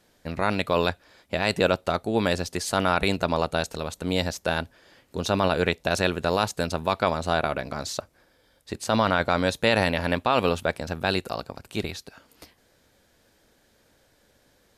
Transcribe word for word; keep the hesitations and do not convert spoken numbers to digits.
rannikolle ja äiti odottaa kuumeisesti sanaa rintamalla taistelevasta miehestään, kun samalla yrittää selvitä lastensa vakavan sairauden kanssa. Sitten samaan aikaan myös perheen ja hänen palvelusväkensä välit alkavat kiristyä.